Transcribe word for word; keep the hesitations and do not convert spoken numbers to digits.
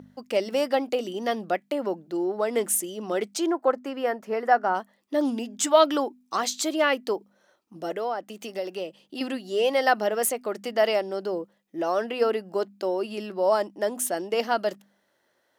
ಕೆಲ್ವೇ ಗಂಟೆಲಿ ನನ್ ಬಟ್ಟೆ ಒಗ್ದು, ಒಣಗ್ಸಿ, ಮಡ್ಚಿನೂ ಕೊಡ್ತೀವಿ ಅಂತ್ ಹೇಳ್ದಾಗ ನಂಗ್ ನಿಜ್ವಾಗ್ಲೂ ಆಶ್ಚರ್ಯ ಆಯ್ತು. ಬರೋ ಅತಿಥಿಗಳ್ಗೆ ಇವ್ರು ಏನೆಲ್ಲ ಭರವಸೆ ಕೊಡ್ತಿದಾರೆ ಅನ್ನೋದು ಲಾಂಡ್ರಿಯೋರಿಗ್ ಗೊತ್ತೋ ಇಲ್ವೋ ಅಂತ ನಂಗ್ ಸಂದೇಹ ಬರ್ತಿದೆ.